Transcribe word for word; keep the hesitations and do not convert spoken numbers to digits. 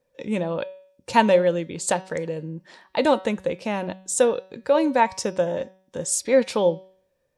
you know, can they really be separated? And I don't think they can. So going back to the the spiritual